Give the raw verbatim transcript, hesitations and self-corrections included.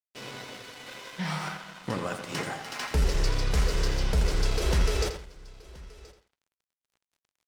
We're left here.